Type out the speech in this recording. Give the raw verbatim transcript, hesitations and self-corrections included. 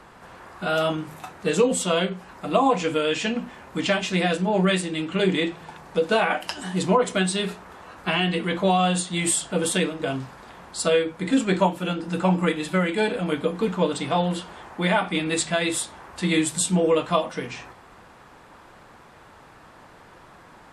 Um, there's also a larger version which actually has more resin included, but that is more expensive and it requires use of a sealant gun. So because we're confident that the concrete is very good and we've got good quality holes, we're happy in this case to use the smaller cartridge.